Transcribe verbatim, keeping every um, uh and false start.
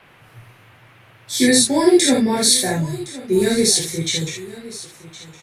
He was born into a modest family, the youngest of three children.